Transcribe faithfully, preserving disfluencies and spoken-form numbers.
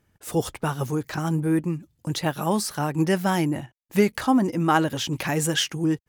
fruchtbare Vulkanböden und herausragende Weine. Willkommen im malerischen Kaiserstuhl